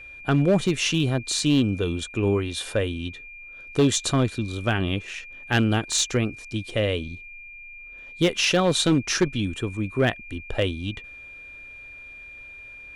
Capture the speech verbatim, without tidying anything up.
And what if she had seen those glories fade, those titles vanish, and that strength decay? Yet shall some tribute of regret be paid?